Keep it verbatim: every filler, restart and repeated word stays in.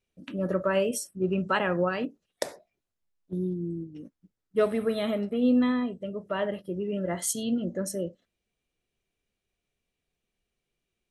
en otro país, viví en Paraguay y yo vivo en Argentina y tengo padres que viven en Brasil, entonces